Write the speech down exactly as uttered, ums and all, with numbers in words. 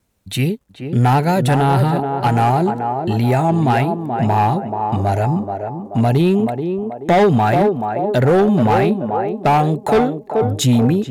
जे नागा जनाः अनाल लियाम माई माव मरम मरिंग पौ माई रोम माई तांगकुल जीमी